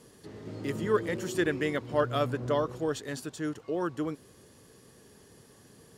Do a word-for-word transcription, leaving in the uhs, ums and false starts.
If you are interested in being a part of the Dark Horse Institute or doing